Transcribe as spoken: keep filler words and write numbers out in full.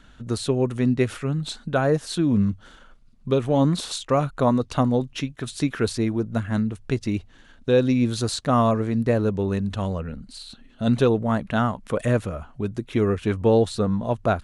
The sword of indifference dieth soon, but once struck on the tunnelled cheek of secrecy with the hand of pity, there leaves a scar of indelible intolerance, until wiped out for ever with the curative balsam of battle.